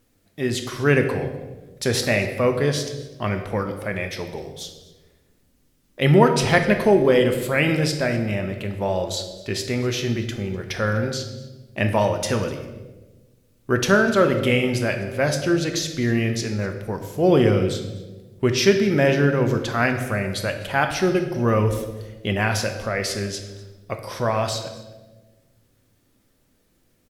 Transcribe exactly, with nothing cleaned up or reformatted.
It is critical to staying focused on important financial goals. A more technical way to frame this dynamic involves distinguishing between returns and volatility. Returns are the gains that investors experience in their portfolios, which should be measured over time frames that capture the growth in asset prices across